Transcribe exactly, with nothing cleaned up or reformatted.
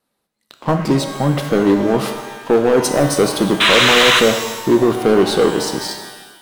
Huntleys Point Ferry Wharf provides access to the Parramatta River ferry services.